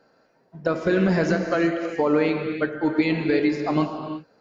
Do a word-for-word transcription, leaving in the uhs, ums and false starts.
The film has a cult following, but opinion varies among critics.